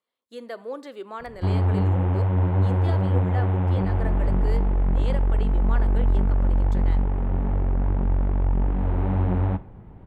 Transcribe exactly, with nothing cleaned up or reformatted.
இந்த மூன்று விமான நிலையங்களிலிருந்தும் இந்தியாவில் உள்ள முக்கிய நகரங்களுக்கு நேரப்படி விமானங்கள் இயக்கப்படுகின்றன.